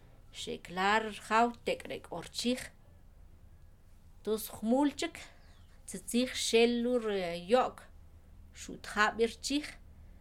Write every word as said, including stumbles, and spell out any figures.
Sheklar jaw tekrek orchij. Tos khmulchik tzitzij shellur yok. Shutjabir chij.